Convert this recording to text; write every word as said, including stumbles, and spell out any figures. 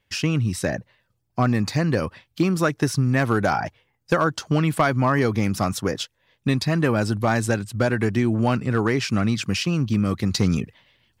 machine, he said. On Nintendo, games like this never die. There are twenty-five Mario games on Switch. Nintendo has advised that it's better to do one iteration on each machine, Guillemot continued.